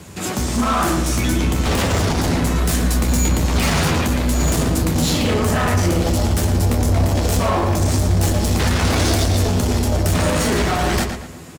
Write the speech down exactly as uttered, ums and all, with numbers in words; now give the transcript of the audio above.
Shields active. Bombs.